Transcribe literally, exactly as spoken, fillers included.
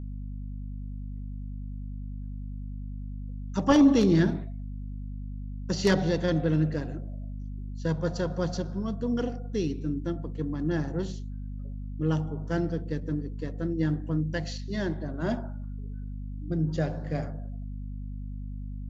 Apa intinya? Kesiapsiagaan bela negara. Sahabat-sahabat semua tuh ngerti tentang bagaimana harus melakukan kegiatan-kegiatan yang konteksnya adalah menjaga